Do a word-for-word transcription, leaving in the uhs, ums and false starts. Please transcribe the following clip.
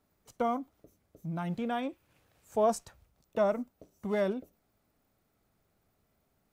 term ninety-nine, first term twelve,